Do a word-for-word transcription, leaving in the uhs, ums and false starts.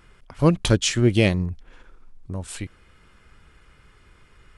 I won't touch you again. No fear.